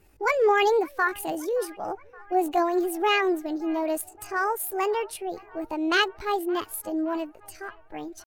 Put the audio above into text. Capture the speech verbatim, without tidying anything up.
One morning, the fox, as usual, was going his rounds when he noticed a tall, slender tree with a magpie's nest in one of the top branches.